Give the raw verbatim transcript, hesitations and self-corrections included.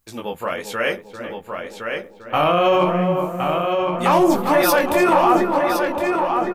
Reasonable price, right? Reasonable price, right? Oh, oh, oh, of course I do. Of course I do.